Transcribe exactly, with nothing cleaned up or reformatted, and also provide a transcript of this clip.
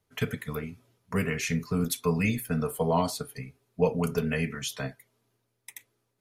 Typically, British includes belief in the philosophy, what would the neighbours think?